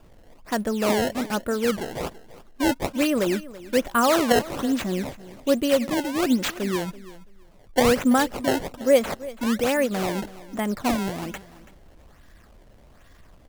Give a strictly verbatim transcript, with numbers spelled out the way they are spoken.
had the lower and upper ridges, which really, with our wet seasons, would be a good riddance for you. There is much less risk in dairyland than coneland.